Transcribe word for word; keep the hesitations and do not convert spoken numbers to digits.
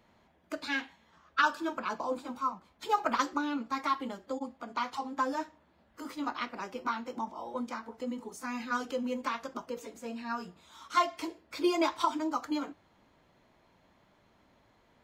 cứ tha ao khi nhom bật áo của ông khi nhom phong khi nhom bật áo ban ta ca bị nở tôi bàn tay thông tới á cứ khi mà ai bật áo cái bàn tay bong ôn cha một cái miếng củ sa hơi cái miếng ca cất bọc cái sành sành hơi hay khi nè phong năng gọt khi